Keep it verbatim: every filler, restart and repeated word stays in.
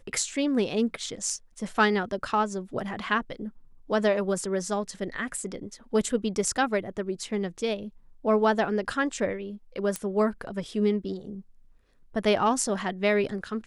extremely anxious to find out the cause of what had happened, whether it was the result of an accident, which would be discovered at the return of day, or whether, on the contrary, it was the work of a human being. But they also had very uncomfortable